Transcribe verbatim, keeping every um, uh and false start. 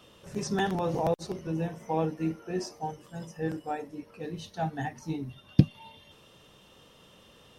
Fishman was also present for the press conference held by the Calista magazine.